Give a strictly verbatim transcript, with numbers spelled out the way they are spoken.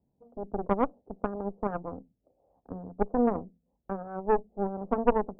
Переговорщики самые слабые. Почему? Ведь на самом деле это